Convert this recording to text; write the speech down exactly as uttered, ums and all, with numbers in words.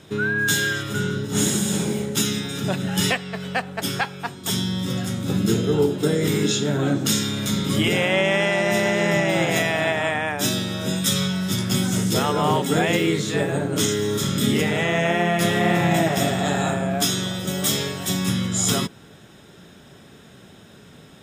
Little patient. Yeah. Some more patience. Yeah. Some